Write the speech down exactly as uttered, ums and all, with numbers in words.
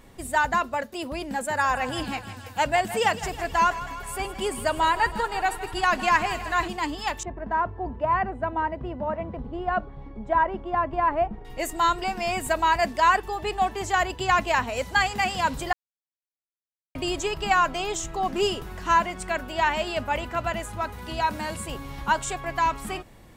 ज्यादा बढ़ती हुई नजर आ रही है। एमएलसी अक्षय प्रताप सिंह की जमानत को निरस्त किया गया है। इतना ही नहीं, अक्षय प्रताप को गैर जमानती वारंट भी अब जारी किया गया है। इस मामले में जमानतगार को भी नोटिस जारी किया गया है। इतना ही नहीं, अब जिला डीजी के आदेश को भी खारिज कर दिया है। ये बड़ी खबर इस वक्त की। एमएलसी अक्षय प्रताप सिंह